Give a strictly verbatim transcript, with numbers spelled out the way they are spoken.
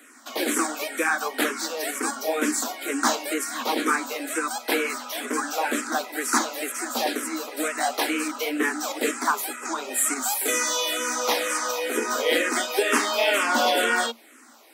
And all you gotta reject is the ones who can hold this. I might end up dead or life like Mercedes, cause I did what I did and I know the consequences. Everything now.